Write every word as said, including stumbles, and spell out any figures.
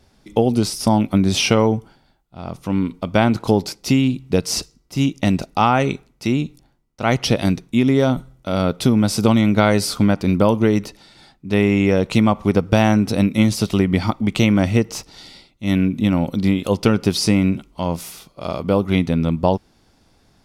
The oldest song on this show uh, from a band called T, that's T and I, T, Trajce and Ilija, uh, two Macedonian guys who met in Belgrade. They uh, came up with a band and instantly be- became a hit in, you know, the alternative scene of uh, Belgrade and the Balkans.